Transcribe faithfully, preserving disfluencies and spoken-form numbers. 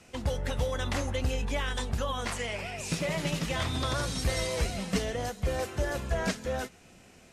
행복하고 난 불행해 가는 건데 재미가 많네.